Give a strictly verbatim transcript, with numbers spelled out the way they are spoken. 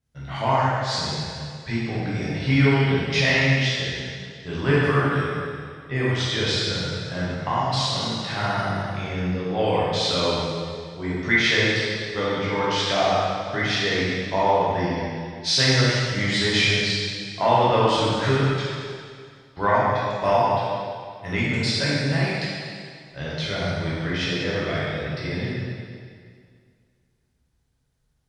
and hearts and people being healed and changed and delivered. And it was just a, an awesome time in the Lord. So we appreciate Brother George Scott, appreciate all of the singers, musicians, all of those who cooked, brought, bought, and even stayed the night. That's right. We appreciate everybody that attended.